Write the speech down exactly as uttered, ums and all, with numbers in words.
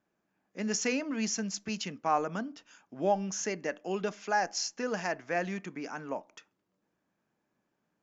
In the same recent speech in Parliament, Wong said that older flats still had value to be unlocked.